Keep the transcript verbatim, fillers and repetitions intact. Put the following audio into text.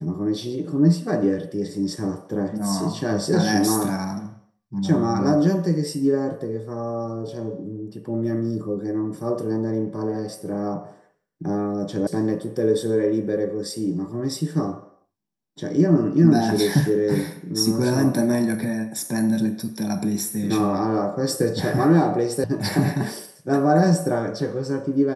Ma come, ci- come si fa a divertirsi in sala attrezzi? No, Cioè, si esce male. palestra, Cioè, ma la no. gente che si diverte, che fa, cioè, mh, tipo un mio amico che non fa altro che andare in palestra, eh, cioè, spende tutte le sue ore libere così, ma come si fa? Cioè, io non, io non Beh, ci riuscirei, non lo sicuramente è so. meglio che spenderle tutte alla No, PlayStation. allora, questo è, cioè, ma a me la PlayStation, cioè, la palestra, cioè, cosa ti diverte?